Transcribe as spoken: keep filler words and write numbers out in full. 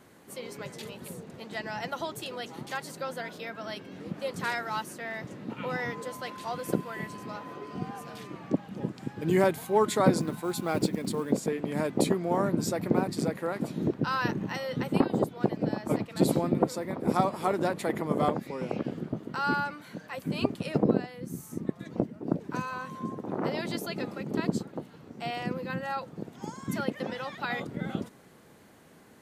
Say just my teammates in general, and the whole team, like not just girls that are here, but like the entire roster, or just like all the supporters as well. So. Cool. And you had four tries in the first match against Oregon State, and you had two more in the second match. Is that correct? Uh, I, I think it was just one in the oh, second. Just match. one in the second. How how did that try come about for you? Um, I think it was. Uh, I think it was just like a quick touch, and we got it out to like the middle part.